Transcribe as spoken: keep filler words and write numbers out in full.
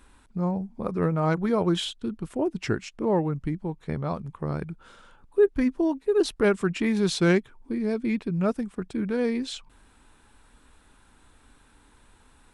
No, Mother and I, we always stood before the church door when people came out and cried, "Good people, give us bread for Jesus' sake. We have eaten nothing for two days."